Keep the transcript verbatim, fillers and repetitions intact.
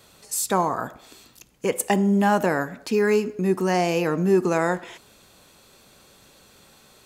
star. It's another Thierry Mugler or Mugler